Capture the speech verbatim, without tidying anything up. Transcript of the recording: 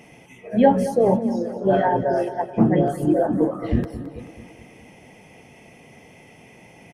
yo soko ntiyagusha ukayisiba